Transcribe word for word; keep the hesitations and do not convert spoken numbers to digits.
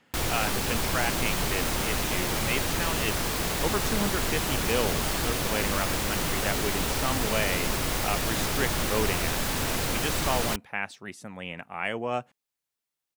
uh, has been tracking this issue. And they've counted over two hundred fifty bills circulating around the country that would in some way uh, restrict voting access. We just saw one pass recently in Iowa